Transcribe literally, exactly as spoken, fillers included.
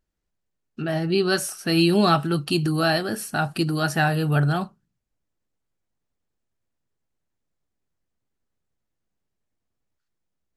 मैं भी बस सही हूँ। आप लोग की दुआ है, बस आपकी दुआ से आगे बढ़ रहा हूँ।